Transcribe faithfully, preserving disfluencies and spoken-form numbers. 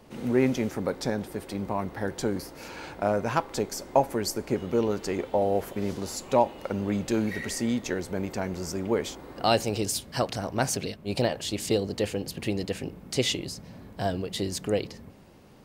ranging from about ten to fifteen pounds per tooth. Uh, the haptics offers the capability of being able to stop and redo the procedure as many times as they wish. I think it's helped out massively. You can actually feel the difference between the different tissues, um, which is great.